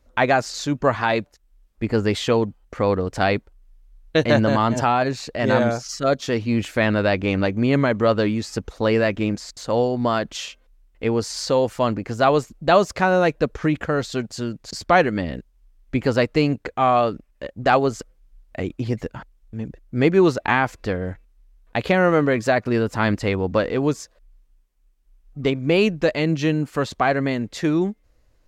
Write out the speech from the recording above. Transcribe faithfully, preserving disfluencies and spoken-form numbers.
I got super hyped because they showed Prototype in the montage, and yeah. I'm such a huge fan of that game. Like, me and my brother used to play that game so much. It was so fun because that was that was kind of like the precursor to, to Spider-Man, because I think uh, that was maybe it was after. I can't remember exactly the timetable, but it was they made the engine for Spider-Man two,